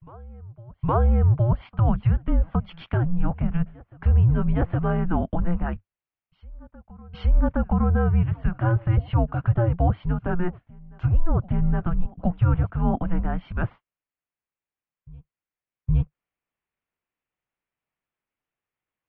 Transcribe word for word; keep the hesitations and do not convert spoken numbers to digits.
まん延防止等重点措置期間における区民の皆様へのお願い。新型コロナウイルス感染症拡大防止のため、次の点などにご協力をお願いします。